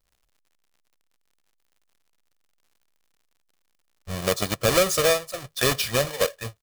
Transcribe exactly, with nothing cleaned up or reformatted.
음, 맞아. 그 밸런스가 항상 제일 중요한 것 같아.